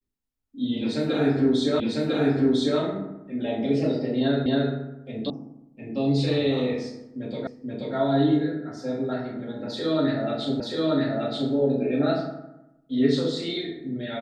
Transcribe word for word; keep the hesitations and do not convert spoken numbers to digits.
Y los centros de distribución, los centros de distribución, en la empresa los tenía, tenía entonces, entonces me toca, me tocaba ir a hacer las implementaciones, a dar soluciones, a dar soporte y demás. Y eso sí me